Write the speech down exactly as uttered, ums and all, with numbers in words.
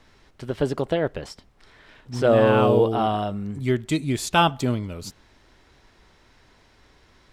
to the physical therapist. So now, um, you're do, you stop doing those.